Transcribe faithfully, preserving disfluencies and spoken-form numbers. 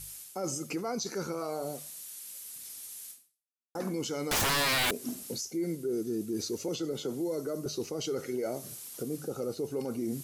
אז כיוון שככה נהגנו שאנחנו עוסקים בסופו של השבוע, גם בסופה של הקריאה, תמיד ככה לסוף לא מגיעים,